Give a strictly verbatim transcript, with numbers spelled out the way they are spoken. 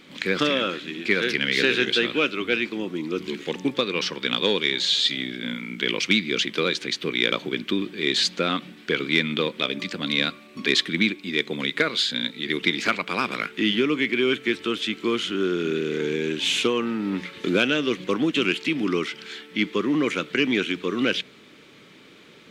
¿Qué edad, ah, tiene, sí, ¿qué edad tiene Miguel? sesenta y cuatro, casi como Mingote. Por culpa de los ordenadores y de los vídeos y toda esta historia, la juventud está perdiendo la bendita manía de escribir y de comunicarse y de utilizar la palabra. Y yo lo que creo es que estos chicos eh, son ganados por muchos estímulos y por unos apremios y por unas